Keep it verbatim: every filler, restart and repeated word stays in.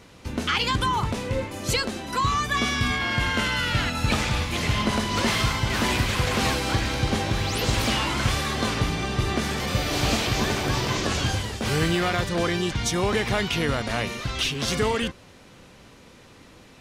ありがとう。出航だ。麦わらと俺に上下関係はない。記事通り